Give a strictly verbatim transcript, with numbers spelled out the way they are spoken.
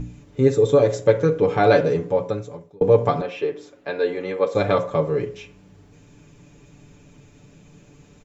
He is also expected to highlight the importance of global partnerships and the universal health coverage.